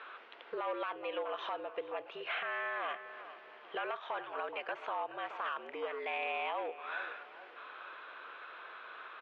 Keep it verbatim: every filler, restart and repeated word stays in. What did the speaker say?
เรารันในโรงละครมาเป็นวันที่ห้าแล้วละครของเราเนี่ยก็ซ้อมมาสามเดือนแล้ว